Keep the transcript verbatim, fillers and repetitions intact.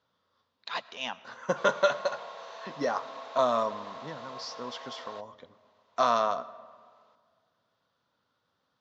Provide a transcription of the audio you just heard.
God damn. yeah. Um, yeah, that was that was Christopher Walken. Uh,